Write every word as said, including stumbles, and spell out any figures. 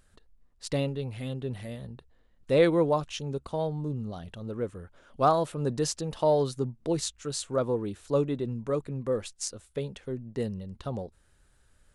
Standing hand in hand, they were watching the calm moonlight on the river, while from the distant halls the boisterous revelry floated in broken bursts of faint-heard din and tumult.